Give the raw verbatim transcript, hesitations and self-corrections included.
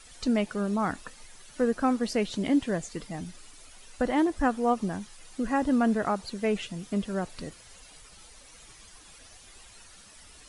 to make a remark, for the conversation interested him, but Anna Pavlovna, who had him under observation, interrupted.